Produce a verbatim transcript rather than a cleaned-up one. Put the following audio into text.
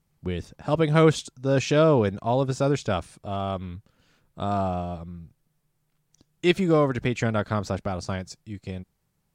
with helping host the show and all of this other stuff. Um, um, if you go over to patreon dot com slash battle science, you can